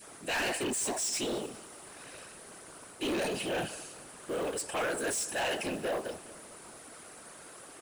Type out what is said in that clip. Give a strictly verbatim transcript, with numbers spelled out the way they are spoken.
Vatican sixteen. The Avenger Road is part of this Vatican building.